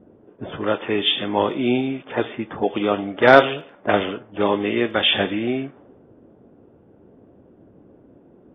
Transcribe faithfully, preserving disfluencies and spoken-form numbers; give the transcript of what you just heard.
به صورت اجتماعی کسی طغیانگر در جامعه بشری